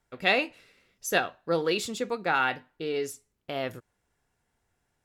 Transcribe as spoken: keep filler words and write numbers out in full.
Okay? So, relationship with God is everything.